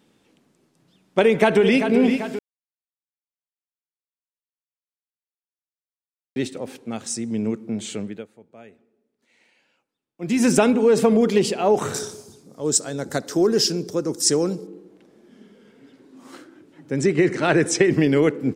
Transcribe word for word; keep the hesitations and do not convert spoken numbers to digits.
Bei den Katholiken ist oft nach sieben Minuten schon wieder vorbei. Und diese Sanduhr ist vermutlich auch aus einer katholischen Produktion, denn sie geht gerade zehn Minuten.